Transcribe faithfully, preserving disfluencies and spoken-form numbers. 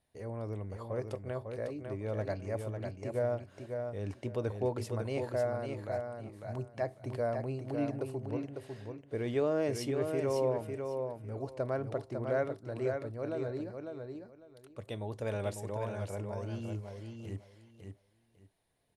Es uno de los mejores torneos que hay debido a la calidad futbolística, el tipo de juego que se maneja, la- muy táctica, muy, muy lindo fútbol. Pero yo en sí prefiero, me gusta más en particular la Liga Española, la Liga, porque me gusta ver al Barcelona, al Real Madrid, el